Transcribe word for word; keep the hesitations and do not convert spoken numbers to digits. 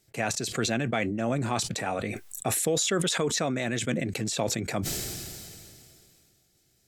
podcast is presented by Knowing Hospitality, a full-service hotel management and consulting company.